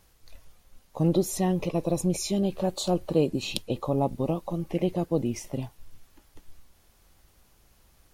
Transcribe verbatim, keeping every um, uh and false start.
Condusse anche la trasmissione Caccia al tredici e collaborò con Tele Capodistria.